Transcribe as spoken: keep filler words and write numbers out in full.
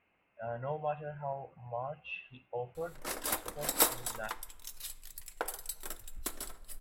Uh, no matter how much he offered, the spot would not.